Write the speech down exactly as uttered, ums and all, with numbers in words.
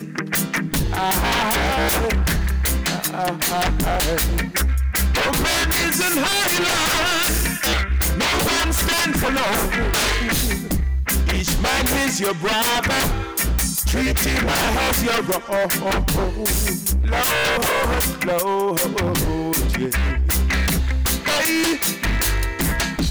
No man is in highlight. No man stand for long. Each man is your brother. Treat him as your own. Lord, Lord, yeah. Hey.